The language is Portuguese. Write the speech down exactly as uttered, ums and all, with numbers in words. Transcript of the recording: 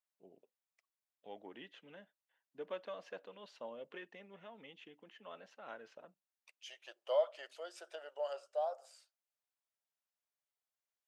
o o algoritmo, né, deu pra ter uma certa noção. Eu pretendo realmente continuar nessa área, sabe. TikTok, foi? Você teve bons resultados?